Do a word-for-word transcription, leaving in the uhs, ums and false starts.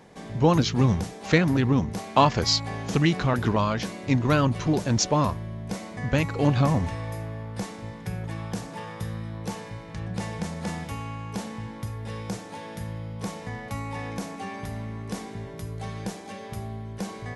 Bonus room, family room, office, three-car garage, in-ground pool and spa. Bank-owned home.